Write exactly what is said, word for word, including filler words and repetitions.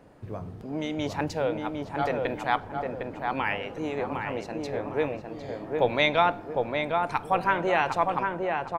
มีมีชั้นเชิงครับมีชั้นเป็นเป็นแทร็ปเป็นเป็นแทร็ปใหม่ที่ใหม่มีชั้นเชิงเรื่องผมเองก็ผมเองก็ค่อนข้างที่จะชอบค่อนข้างที่จะชอบ